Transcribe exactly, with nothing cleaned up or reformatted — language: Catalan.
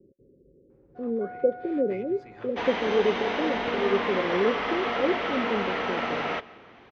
En l'aspecte moral, la superioritat de l'espai sobre l'ésser és incontestable.